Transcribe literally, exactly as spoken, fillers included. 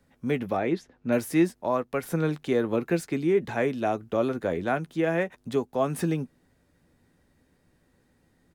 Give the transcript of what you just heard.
midwives, nurses और personal care workers के लिए ढाई लाख डॉलर का ऐलान किया है, जो काउंसलिंग